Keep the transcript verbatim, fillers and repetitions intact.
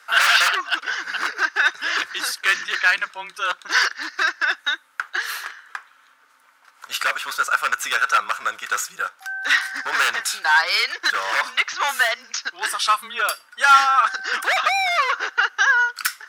Ich gönn dir keine Punkte. Ich glaube, ich muss mir jetzt einfach eine Zigarette anmachen, dann geht das wieder. Moment. Nein. Doch. Nix Moment. Ursache schaffen wir. Ja.